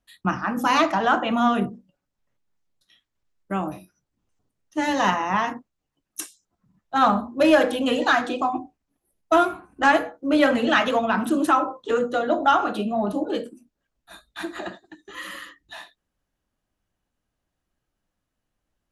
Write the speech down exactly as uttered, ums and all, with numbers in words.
mà anh phá cả lớp em ơi. Rồi thế là ờ, bây giờ chị nghĩ lại chị còn ờ, đấy bây giờ nghĩ lại chị còn lạnh xương sống từ, từ lúc đó mà chị ngồi thuốc thì